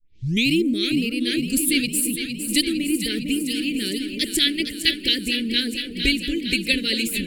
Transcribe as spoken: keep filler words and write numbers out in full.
ਮੇਰੀ ਮਾਂ ਮੇਰੇ ਨਾਲ ਗੁੱਸੇ ਵਿੱਚ ਸੀ ਜਦੋਂ ਮੇਰੀ ਦਾਦੀ ਮੇਰੇ ਨਾਲ ਅਚਾਨਕ ਧੱਕਾ ਦੇਣ ਨਾਲ ਬਿਲਕੁਲ ਡਿੱਗਣ ਵਾਲੀ ਸੀ।